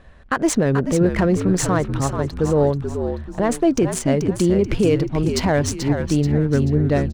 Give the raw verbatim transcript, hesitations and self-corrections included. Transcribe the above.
At this moment they were coming from a side path onto the lawn, and as they did so the Dean appeared upon the terrace through the deanery room window.